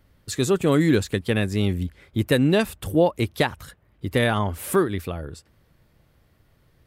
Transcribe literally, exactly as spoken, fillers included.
Ce que les autres ils ont eu, là, ce que le Canadien vit. Ils étaient neuf, trois et quatre. Ils étaient en feu, les Flyers.